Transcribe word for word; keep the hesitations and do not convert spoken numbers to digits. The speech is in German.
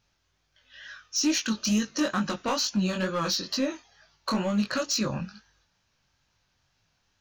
Sie studierte an der Boston University Kommunikation.